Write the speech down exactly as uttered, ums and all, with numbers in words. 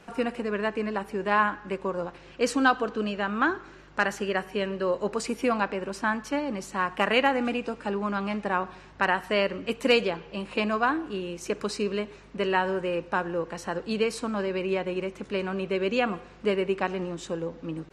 Acciones que de verdad tiene la ciudad de Córdoba. Es una oportunidad más para seguir haciendo oposición a Pedro Sánchez en esa carrera de méritos que algunos han entrado para hacer estrella en Génova y, si es posible, del lado de Pablo Casado. Y de eso no debería de ir este pleno, ni deberíamos de dedicarle ni un solo minuto.